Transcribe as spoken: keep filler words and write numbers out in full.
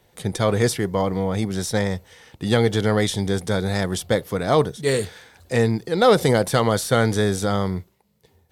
can tell the history of Baltimore. He was just saying the younger generation just doesn't have respect for the elders. Yeah. And another thing I tell my sons is, um,